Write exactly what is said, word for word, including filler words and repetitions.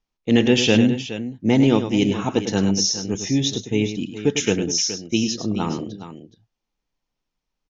In addition, many of the inhabitants refused to pay the quitrents seized on land.